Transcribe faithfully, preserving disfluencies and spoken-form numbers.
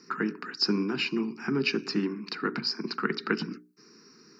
Great Britain national amateur team to represent Great Britain.